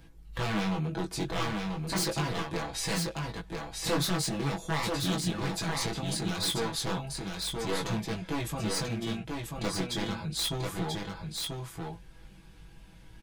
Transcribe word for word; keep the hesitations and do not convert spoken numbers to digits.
当然我们都知道，这是爱的表现，是爱的表现。就算是没有话题，你会找些东西来说说，只要听见对方的声音，都会觉得很舒服，觉得很舒服。